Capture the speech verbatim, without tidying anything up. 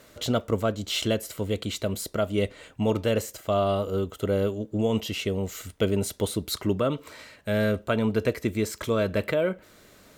zaczyna prowadzić śledztwo w jakiejś tam sprawie morderstwa, które łączy się w pewien sposób z klubem. Panią detektyw jest Chloe Decker.